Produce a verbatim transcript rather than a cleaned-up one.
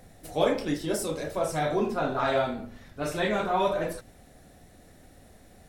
Freundliches und etwas herunterleiern, das länger dauert als